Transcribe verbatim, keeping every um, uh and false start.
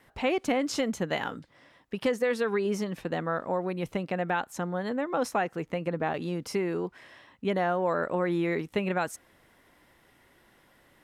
pay attention to them because there's a reason for them. Or, or when you're thinking about someone, and they're most likely thinking about you too, you know, or, or you're thinking about